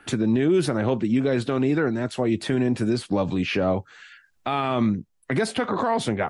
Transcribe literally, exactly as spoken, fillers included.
to the news, and I hope that you guys don't either, and that's why you tune into this lovely show. Um, I guess Tucker Carlson got